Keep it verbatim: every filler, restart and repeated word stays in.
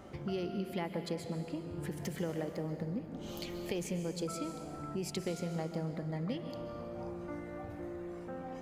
ఈ ఫ్లాట్ వచ్చేసి మనకి ఫిఫ్త్ ఫ్లోర్లో అయితే ఉంటుంది. ఫేసింగ్ వచ్చేసి ఈస్ట్ ఫేసింగ్లో అయితే ఉంటుందండి.